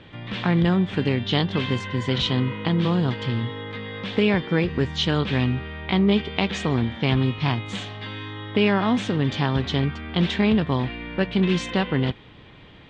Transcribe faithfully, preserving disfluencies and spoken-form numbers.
are known for their gentle disposition and loyalty. They are great with children and make excellent family pets. They are also intelligent and trainable, but can be stubborn at